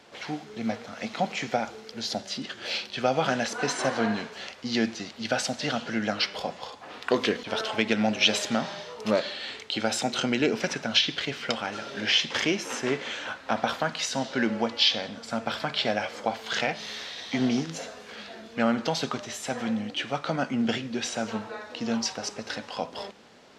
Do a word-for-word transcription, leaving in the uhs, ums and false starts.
tous les matins. Et quand tu vas le sentir, tu vas avoir un aspect savonneux, iodé. Il va sentir un peu le linge propre. Ok. Tu vas retrouver également du jasmin. Ouais. Qui va s'entremêler. Au fait, c'est un chypré floral. Le chypré, c'est un parfum qui sent un peu le bois de chêne. C'est un parfum qui est à la fois frais, humide, mais en même temps ce côté savonneux. Tu vois, comme une brique de savon qui donne cet aspect très propre.